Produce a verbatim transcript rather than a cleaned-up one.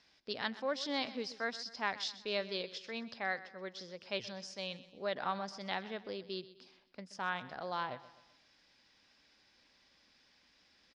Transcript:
The unfortunate whose first attack should be of the extreme character which is occasionally seen would almost inevitably be consigned alive.